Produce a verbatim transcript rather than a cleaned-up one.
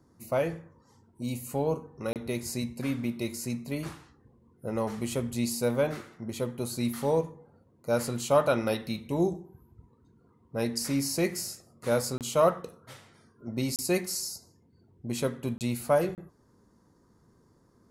five, e four, knight takes c three, b takes c three, and now bishop g seven, bishop to c four, castle shot, and knight e two, knight c six, castle shot, b six, bishop to g five,